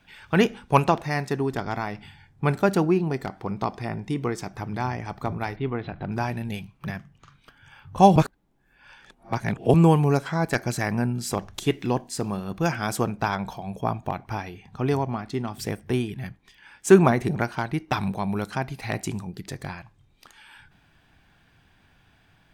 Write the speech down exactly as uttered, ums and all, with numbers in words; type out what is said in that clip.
คราวนี้ผลตอบแทนจะดูจากอะไรมันก็จะวิ่งไปกับผลตอบแทนที่บริษัททำได้ครับกำไรที่บริษัททำได้นั่นเองนะข้อประกันอมนวลมูลค่าจากกระแสเงินสดคิดลดเสมอเพื่อหาส่วนต่างของความปลอดภัยเขาเรียกว่า margin of safety นะซึ่งหมายถึงราคาที่ต่ำกว่ามูลค่าที่แท้จริงของกิจการ